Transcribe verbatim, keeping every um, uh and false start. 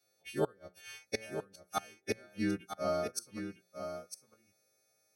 Peoria, and I interviewed uh, interviewed uh, somebody